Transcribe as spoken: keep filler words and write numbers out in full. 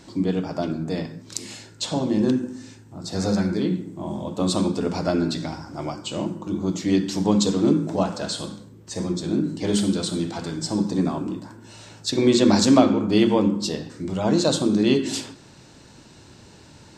분배를 받았는데 처음에는 제사장들이 어떤 성읍들을 받았는지가 나왔죠. 그리고 그 뒤에 두 번째로는 고앗 자손, 세 번째는 게르손 자손이 받은 성읍들이 나옵니다. 지금 이제 마지막으로 네 번째 므라리 자손들이